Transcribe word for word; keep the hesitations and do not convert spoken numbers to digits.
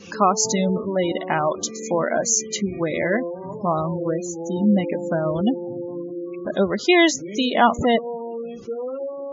costume laid out for us to wear, along with the megaphone. But over here's the outfit.